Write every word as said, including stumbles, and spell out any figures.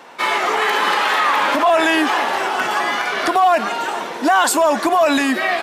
Come on, Lee. Come on. Last row. Come on, Lee.